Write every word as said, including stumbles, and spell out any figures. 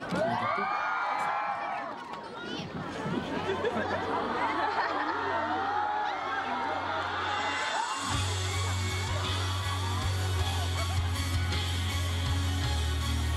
gitu.